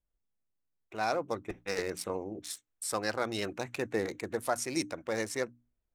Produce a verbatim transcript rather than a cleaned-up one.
Claro, porque eh, son, son herramientas que te, que te facilitan, pues decir,